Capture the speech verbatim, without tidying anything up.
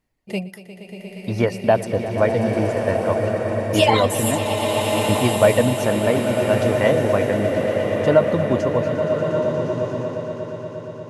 think. Yes, that's correct. Vitamin D से correct option दूसरे option में, क्योंकि विटामिन सनलाइट का जो है वो विटामिन डी। चलो अब तुम पूछो क्वेश्चन।